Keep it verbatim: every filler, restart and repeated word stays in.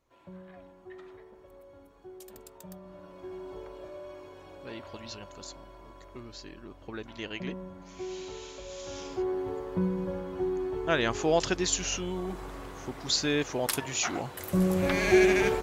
Bah, ils produisent rien de toute façon. Donc, eux, c'est le problème, il est réglé. Allez, hein, faut rentrer des sous-sous. Faut pousser, faut rentrer du sioux. Hein.